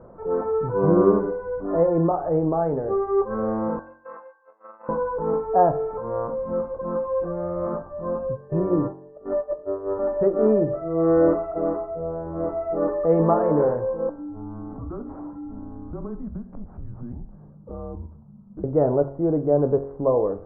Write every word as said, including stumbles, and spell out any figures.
A, A minor, F, G, to E, A minor. That, that might be a bit confusing. Um, again, let's do it again a bit slower.